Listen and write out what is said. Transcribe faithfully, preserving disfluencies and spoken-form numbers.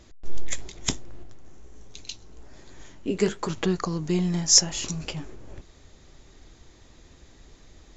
игорь крутой колыбельные сашеньке